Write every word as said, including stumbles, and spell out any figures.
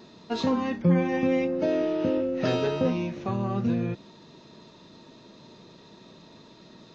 As I pray, Heavenly Father.